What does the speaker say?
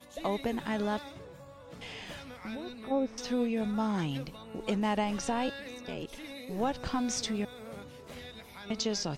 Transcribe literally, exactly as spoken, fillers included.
open, I love. What goes through your mind in that anxiety state? What comes to your images or